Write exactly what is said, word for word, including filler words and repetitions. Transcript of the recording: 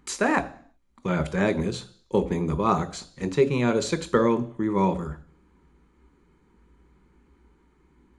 "What's that?" laughed Agnes, opening the box and taking out a six-barreled revolver.